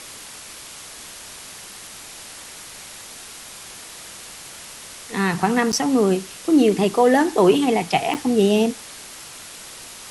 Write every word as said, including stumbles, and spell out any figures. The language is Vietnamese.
À, khoảng năm sáu người. Có nhiều thầy cô lớn tuổi hay là trẻ không vậy em?